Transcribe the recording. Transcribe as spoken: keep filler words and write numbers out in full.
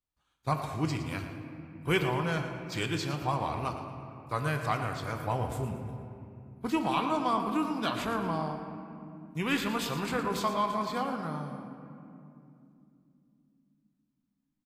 咱苦几年，回头呢，姐这钱还完了，咱再攒点钱还我父母，不就完了吗？不就这么点事儿吗？你为什么什么事儿都上纲上线呢？